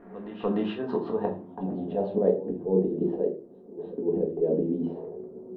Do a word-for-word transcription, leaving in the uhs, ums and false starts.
conditions also have to be just right before they decide to have their babies.